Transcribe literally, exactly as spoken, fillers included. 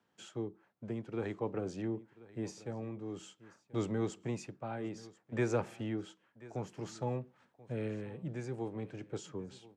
isso dentro da Recall Brasil. Esse é um dos, dos meus principais desafios, construção é, e desenvolvimento de pessoas.